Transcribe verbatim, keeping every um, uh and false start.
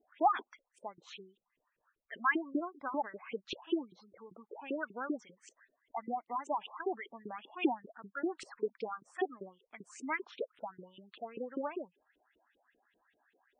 "What?" said she. "That my young daughter had changed into a bouquet of roses, and that as I held it in my hand, a bird swooped down suddenly and snatched it from me and carried it away."